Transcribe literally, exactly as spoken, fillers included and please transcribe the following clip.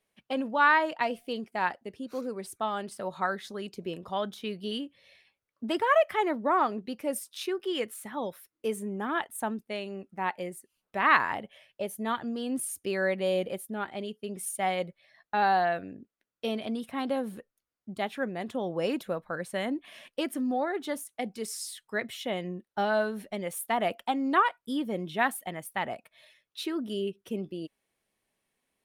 And why I think that the people who respond so harshly to being called cheugy, they got it kind of wrong because cheugy itself is not something that is bad. It's not mean-spirited. It's not anything said um, in any kind of detrimental way to a person. It's more just a description of an aesthetic and not even just an aesthetic. Cheugy can be